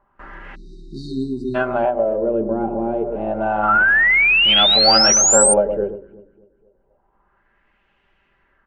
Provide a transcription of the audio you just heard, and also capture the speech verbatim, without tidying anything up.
Using them, they have a really bright light, and uh, you know, for one, they conserve electricity.